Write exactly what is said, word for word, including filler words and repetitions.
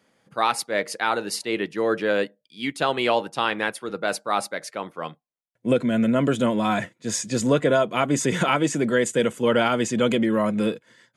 prospects out of the state of Georgia. You tell me all the time that's where the best prospects come from. Look, man, the numbers don't lie. Just just look it up. Obviously, obviously the great state of Florida. Obviously, don't get me wrong. The